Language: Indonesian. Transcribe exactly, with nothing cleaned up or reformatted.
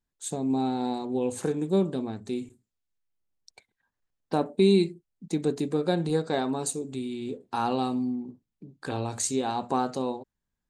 sama Wolverine juga udah mati. Tapi tiba-tiba kan dia kayak masuk di alam galaksi apa atau